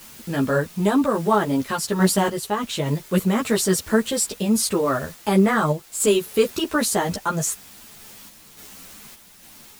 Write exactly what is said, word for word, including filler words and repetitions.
Number, number one in customer satisfaction with mattresses purchased in-store. And now, save fifty percent on the...